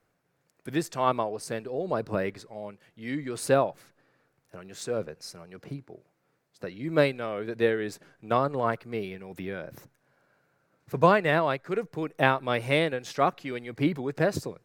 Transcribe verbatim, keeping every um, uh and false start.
For this time I will send all my plagues on you yourself, and on your servants, and on your people, so that you may know that there is none like me in all the earth. For by now I could have put out my hand and struck you and your people with pestilence.